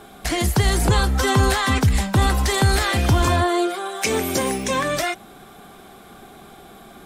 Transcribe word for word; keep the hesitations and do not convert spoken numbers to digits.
'Cause there's nothing like, nothing like wine.